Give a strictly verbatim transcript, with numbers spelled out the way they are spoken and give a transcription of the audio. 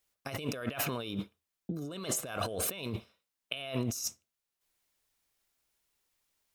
I think there are definitely limits to that whole thing. And